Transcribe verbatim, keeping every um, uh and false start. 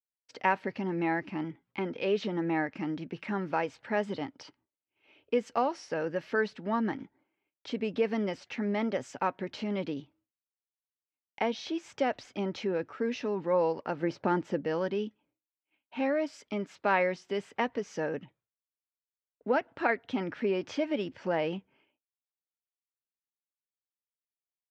African American and Asian American to become vice president, is also the first woman to be given this tremendous opportunity. As she steps into a crucial role of responsibility, Harris inspires this episode. What part can creativity play